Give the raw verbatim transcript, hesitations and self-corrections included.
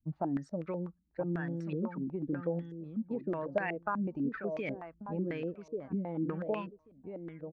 反送中反民主运动中，一首在八月底出现，名为《愿荣光》。